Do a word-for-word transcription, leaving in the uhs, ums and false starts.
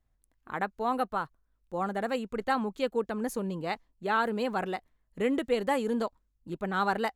அட போங்கப்பா, போன தடவ இப்படித்தான் முக்கிய கூட்டம்னு சொன்னீங்க, யாருமே வரல. ரெண்டு பேர் தான் இருந்தோம். இப்ப நான் வரல.